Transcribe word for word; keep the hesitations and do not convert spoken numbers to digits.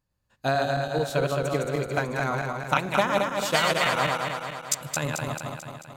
Uh, also, I'd like to give a big thank out. Thank out. Shout out. Thank out.